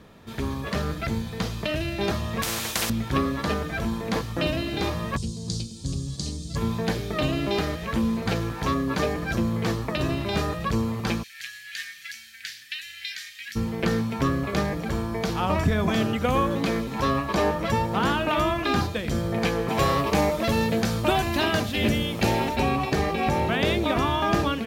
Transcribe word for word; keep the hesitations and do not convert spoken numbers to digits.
I don't care when you go, how long you stay. Good country bring you home one